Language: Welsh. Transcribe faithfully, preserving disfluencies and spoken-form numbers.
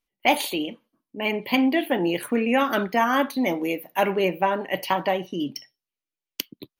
Felly, mae'n penderfynu chwilio am dad newydd ar wefan y Tadau Hud.